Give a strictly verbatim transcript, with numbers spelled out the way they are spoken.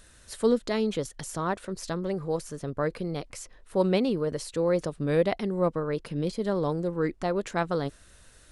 It's full of dangers aside from stumbling horses and broken necks, for many were the stories of murder and robbery committed along the route they were travelling.